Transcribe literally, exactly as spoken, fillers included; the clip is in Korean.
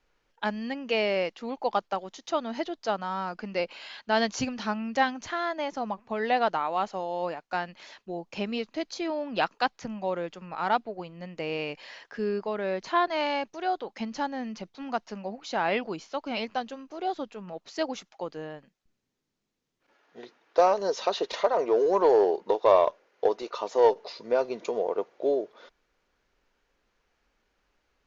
않는 게 좋을 것 같다고 추천을 해줬잖아. 근데 나는 지금 당장 차 안에서 막 벌레가 나와서 약간 뭐 개미 퇴치용 약 같은 거를 좀 알아보고 있는데 그거를 차 안에 뿌려도 괜찮은 제품 같은 거 혹시 알고 있어? 그냥 일단 좀 뿌려서 좀 없애고 싶거든. 일단은 사실 차량 용으로 너가 어디 가서 구매하긴 좀 어렵고